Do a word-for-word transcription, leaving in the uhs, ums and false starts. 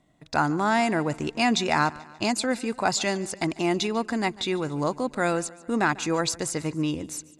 Online or with the Angie app, answer a few questions, and Angie will connect you with local pros who match your specific needs.